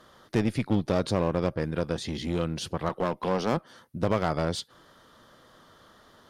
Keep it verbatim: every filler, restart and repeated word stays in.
Té dificultats a l'hora de prendre decisions, per la qual cosa, de vegades,